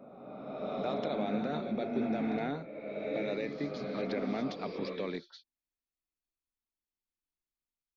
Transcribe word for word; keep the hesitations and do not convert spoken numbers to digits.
D'altra banda, va condemnar per herètics als Germans Apostòlics.